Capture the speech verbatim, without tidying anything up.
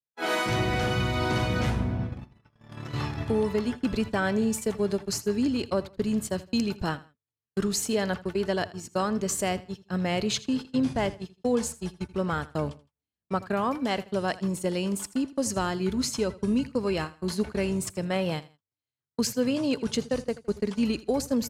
V Veliki Britaniji se bodo poslovili od princa Filipa. Rusija napovedala izgon desetih ameriških in petih poljskih diplomatov. Macron, Merklova in Zelenski pozvali Rusijo k umiku vojakov z ukrajinske meje. V Sloveniji v četrtek potrdili osemsto